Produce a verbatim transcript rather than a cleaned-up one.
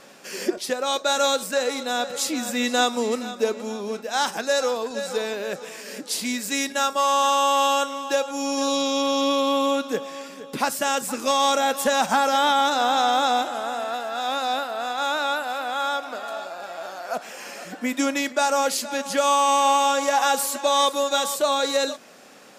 چرا برا زینب چیزی نمونده بود؟ اهل روزه چیزی نمانده بود پس از غارت حرم. میدونی براش به جای اسباب و وسایل